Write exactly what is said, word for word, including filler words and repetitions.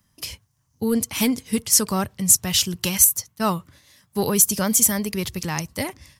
und haben heute sogar einen Special Guest da, der uns die ganze Sendung wird begleiten.